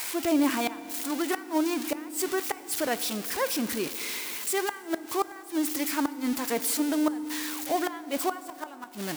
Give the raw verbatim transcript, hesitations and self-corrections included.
फोथायनो हाया दुगैग्रा न'नि गासिबो टाइल्सफोरा खेंख्रा खेंख्रि जेब्ला आं नोंखौ राजमिस्ट्रि खामानिनि थाखाय थिसनदोंमोन अब्ला आं बेखौ आसा खालामाखैमोन